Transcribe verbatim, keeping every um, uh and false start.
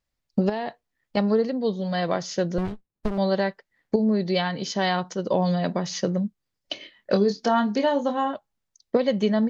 Ve ya moralim bozulmaya başladı. Tam olarak bu muydu yani iş hayatı olmaya başladım. O yüzden biraz daha böyle dinamik